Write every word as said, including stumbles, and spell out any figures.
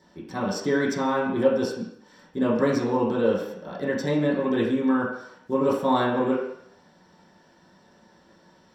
kind of a scary time. We hope this, you know, brings a little bit of uh, entertainment, a little bit of humor, a little bit of fun, a little bit